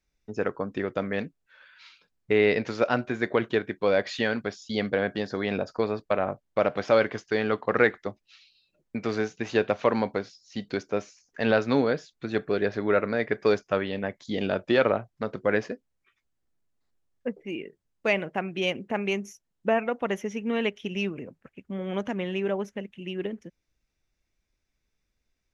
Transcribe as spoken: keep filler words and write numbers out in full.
sincero contigo también. Eh, entonces, antes de cualquier tipo de acción, pues siempre me pienso bien las cosas para, para pues saber que estoy en lo correcto. Entonces, de cierta forma, pues si tú estás en las nubes, pues yo podría asegurarme de que todo está bien aquí en la tierra, ¿no te parece? Pues sí, bueno, también, también s- verlo por ese signo del equilibrio, porque como uno también en Libra busca el equilibrio, entonces